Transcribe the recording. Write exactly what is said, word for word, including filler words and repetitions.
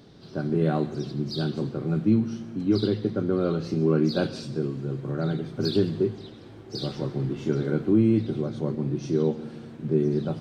també altres mitjans alternatius, i jo crec que també una de les singularitats del, del programa que es presenta és la seva condició de gratuït, és la seva condició de, de